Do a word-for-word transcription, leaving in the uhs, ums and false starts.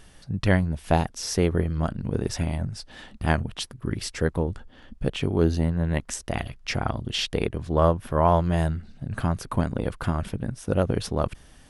tearing the fat, savory mutton with his hands, down which the grease trickled. Petya was in an ecstatic, childish state of love for all men, and consequently of confidence that others loved.